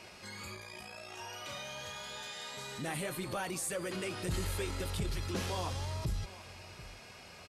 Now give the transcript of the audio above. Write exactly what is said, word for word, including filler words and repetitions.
Now everybody serenade the new faith of Kendrick Lamar.